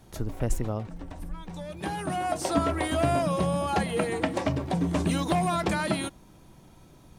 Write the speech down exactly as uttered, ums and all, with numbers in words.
to the festival.